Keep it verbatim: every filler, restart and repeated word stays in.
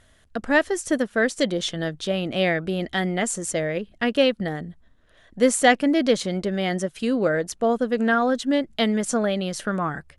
A preface to the first edition of Jane Eyre being unnecessary, I gave none. This second edition demands a few words both of acknowledgment and miscellaneous remark.